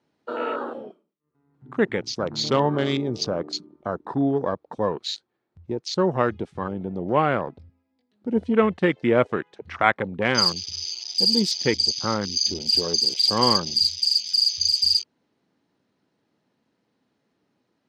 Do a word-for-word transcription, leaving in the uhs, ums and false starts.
Crickets, like so many insects, are cool up close, yet so hard to find in the wild. But if you don't take the effort to track them down, at least take the time to enjoy their songs.